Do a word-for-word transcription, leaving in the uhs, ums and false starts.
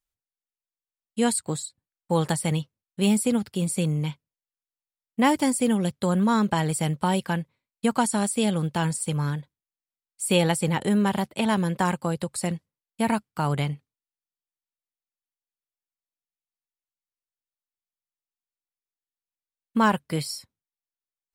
Joskus, kultaseni, vien sinutkin sinne. Näytän sinulle tuon maanpäällisen paikan, joka saa sielun tanssimaan. Siellä sinä ymmärrät elämän tarkoituksen ja rakkauden. Markus.